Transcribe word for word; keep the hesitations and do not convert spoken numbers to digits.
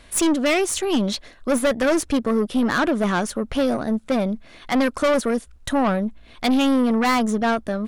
seemed very strange was that those people who came out of the house were pale and thin, and their clothes were torn and hanging in rags about them,